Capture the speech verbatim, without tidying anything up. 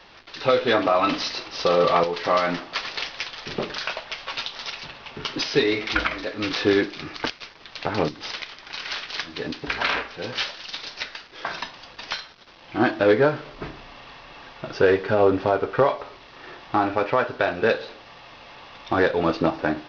totally unbalanced, so I will try and see if I can get them to balance. I'll get into the packet first. Alright, there we go. That's a carbon fibre prop, and if I try to bend it, I get almost nothing.